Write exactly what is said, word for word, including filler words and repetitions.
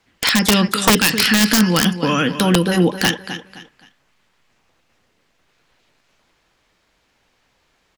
他就会把他干不完的活都留给我干。